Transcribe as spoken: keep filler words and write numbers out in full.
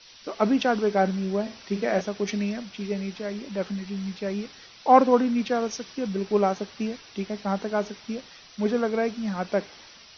तो अभी चार्ट बेकार नहीं हुआ है, ठीक है, ऐसा कुछ नहीं है, चीज़ें नीचे आई है, डेफिनेटली नीचे आई है, और थोड़ी नीचे आ सकती है, बिल्कुल आ सकती है, ठीक है। कहाँ तक आ सकती है, मुझे लग रहा है कि यहाँ तक